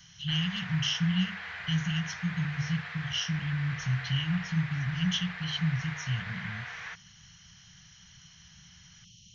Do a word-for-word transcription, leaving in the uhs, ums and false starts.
Lehrer und Schüler der Salzburger Musikhochschule Mozarteum zum gemeinschaftlichen Musizieren auf.